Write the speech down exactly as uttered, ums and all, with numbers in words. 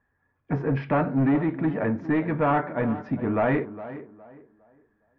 Es entstanden lediglich ein Sägewerk, eine Ziegelei